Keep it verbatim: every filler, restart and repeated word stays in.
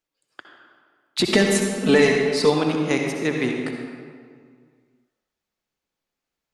Chickens lay so many eggs a week.